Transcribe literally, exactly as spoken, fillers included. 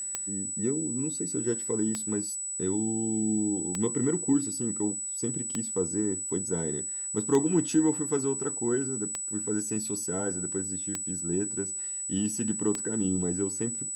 E, e eu não sei se eu já te falei isso, mas eu, o meu primeiro curso, assim, o que eu sempre quis fazer foi designer. Mas por algum motivo eu fui fazer outra coisa, de- fui fazer ciências sociais, e depois desisti, fiz letras e segui por outro caminho. Mas eu sempre